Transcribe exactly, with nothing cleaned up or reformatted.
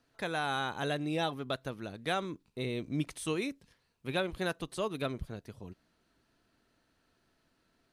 על, ה, על הנייר ובטבלה, גם אה, מקצועית, וגם מבחינת תוצאות וגם מבחינת יכולת.